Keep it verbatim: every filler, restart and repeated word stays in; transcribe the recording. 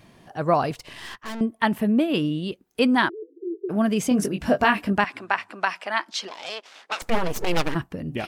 arrived. And and for me, in that, one of these things that we put back and back and back and back, and actually, let's be honest, may never happen. Yeah.